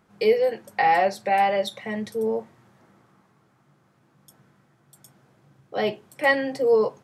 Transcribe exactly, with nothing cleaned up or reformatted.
isn't as bad as pen tool. Like, pen tool